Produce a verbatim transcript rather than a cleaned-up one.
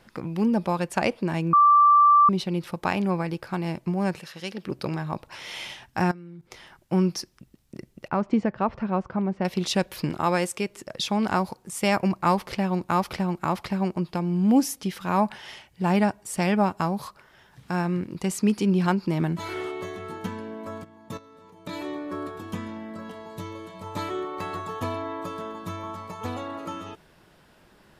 wunderbare Zeiten eigentlich. Mich ja nicht vorbei, nur weil ich keine monatliche Regelblutung mehr habe. Ähm, und aus dieser Kraft heraus kann man sehr viel schöpfen. Aber es geht schon auch sehr um Aufklärung, Aufklärung, Aufklärung. Und da muss die Frau leider selber auch ähm, das mit in die Hand nehmen.